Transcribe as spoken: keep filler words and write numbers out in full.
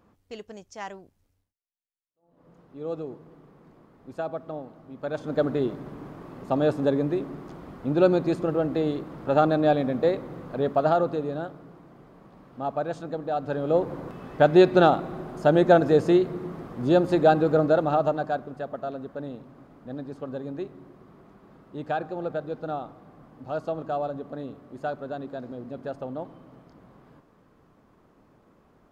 పిలుపునిచ్చారు. ఈరోజు విశాఖపట్నం ఈ పర్యటన కమిటీ సమావేశం జరిగింది. ఇందులో మేము తీసుకున్నటువంటి ప్రధాన నిర్ణయాలు ఏంటంటే, రేపు పదహారవ తేదీన మా పర్యటన కమిటీ ఆధ్వర్యంలో పెద్ద ఎత్తున సమీకరణ చేసి జిఎంసీ గాంధీ విగ్రహం ద్వారా మహాధర్నా కార్యక్రమం చేపట్టాలని చెప్పని నిర్ణయం తీసుకోవడం జరిగింది. ఈ కార్యక్రమంలో పెద్ద ఎత్తున భాగస్వాములు కావాలని చెప్పని విశాఖ ప్రజానీకానికి మేము విజ్ఞప్తి చేస్తూ ఉన్నాం.